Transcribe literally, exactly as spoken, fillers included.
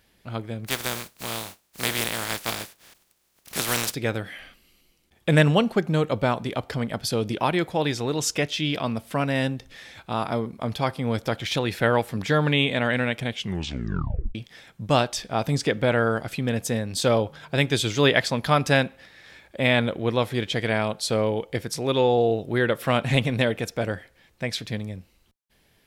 hug them, give them, well, maybe an air high five, because we're in this together. And then one quick note about the upcoming episode. The audio quality is a little sketchy on the front end. Uh, I, I'm talking with Doctor Shelley Farrell from Germany, and our internet connection was but uh, things get better a few minutes in. So I think this is really excellent content, and would love for you to check it out. So if it's a little weird up front, hang in there, it gets better. Thanks for tuning in.